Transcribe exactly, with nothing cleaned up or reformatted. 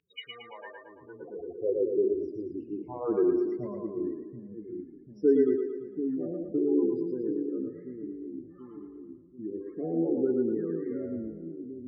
hard as concrete. So you so you want to do those things. Your formal living area